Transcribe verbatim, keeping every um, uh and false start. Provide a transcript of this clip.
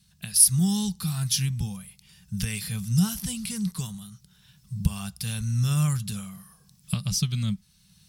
A small country boy. They have nothing in common but a murder. А- особенно